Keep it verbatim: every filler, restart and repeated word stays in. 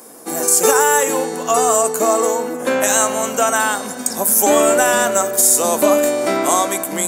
Lesz rájobb alkalom, elmondanám, ha volnának szavak, amik mi